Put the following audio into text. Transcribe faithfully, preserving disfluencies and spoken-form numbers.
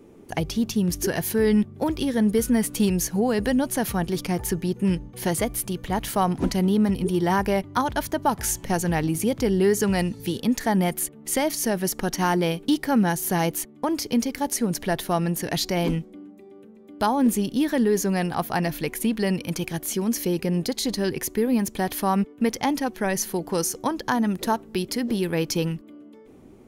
I T-Teams zu erfüllen und ihren Business-Teams hohe Benutzerfreundlichkeit zu bieten, versetzt die Plattform Unternehmen in die Lage, out-of-the-box personalisierte Lösungen wie Intranets, Self-Service-Portale, E-Commerce-Sites und Integrationsplattformen zu erstellen. Bauen Sie Ihre Lösungen auf einer flexiblen, integrationsfähigen Digital Experience Plattform mit Enterprise-Fokus und einem Top B zwei B Rating.